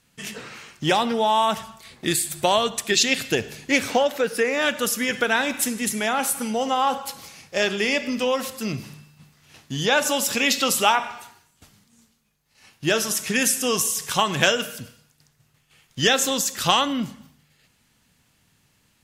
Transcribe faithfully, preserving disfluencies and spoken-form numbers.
Januar ist bald Geschichte. Ich hoffe sehr, dass wir bereits in diesem ersten Monat erleben durften, Jesus Christus lebt. Jesus Christus kann helfen. Jesus kann